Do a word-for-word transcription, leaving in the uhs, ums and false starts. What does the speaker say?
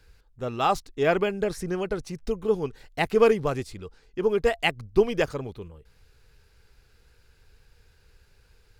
The last Airbender সিনেমাটার চিত্রগ্রহণ একেবারেই বাজে ছিল এবং এটা একদমই দেখার মতো নয়।